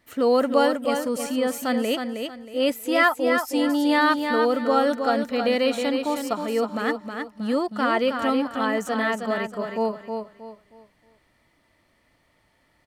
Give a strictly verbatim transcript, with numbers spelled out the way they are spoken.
Floorball एसोसिएसनले Asia Oceania floorball कन्फेडरेसनको सहयोगमा यो कार्यक्रम आयोजना गरेको हो।